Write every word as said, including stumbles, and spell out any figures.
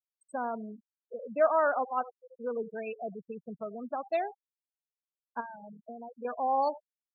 some, there are a lot of really great education programs out there, um, and they're all